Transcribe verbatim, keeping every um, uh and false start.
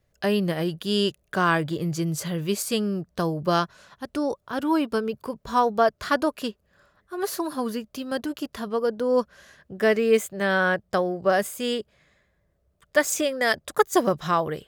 ꯑꯩꯅ ꯑꯩꯒꯤ ꯀꯥꯔꯒꯤ ꯏꯟꯖꯤꯟ ꯁꯔꯕꯤꯁꯤꯡ ꯇꯧꯕ ꯑꯗꯨ ꯑꯔꯣꯏꯕ ꯃꯤꯀꯨꯞ ꯐꯥꯎꯕ ꯊꯥꯗꯣꯛꯈꯤ, ꯑꯃꯁꯨꯡ ꯍꯧꯖꯤꯛꯇꯤ ꯃꯗꯨꯒꯤ ꯊꯕꯛ ꯑꯗꯨ ꯒꯔꯦꯖꯅ ꯇꯧꯕ ꯑꯁꯤ ꯇꯁꯦꯡꯅ ꯇꯨꯀꯠꯆꯕ ꯐꯥꯎꯔꯦ꯫